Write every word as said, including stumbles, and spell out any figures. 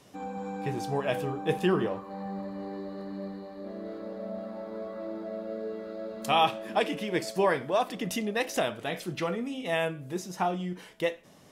Because it's more ether ethereal. Ah, I could keep exploring. We'll have to continue next time, but thanks for joining me, and this is how you get